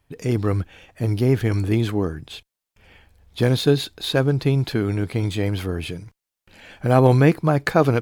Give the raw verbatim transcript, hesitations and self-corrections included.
Abram and gave him these words. Genesis seventeen two, New King James Version. And I will make my covenant